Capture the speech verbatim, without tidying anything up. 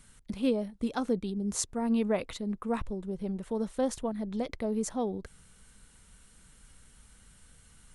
And here the other demon sprang erect and grappled with him before the first one had let go his hold.